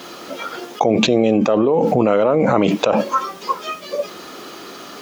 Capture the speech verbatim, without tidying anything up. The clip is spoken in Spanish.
con quien entabló una gran amistad.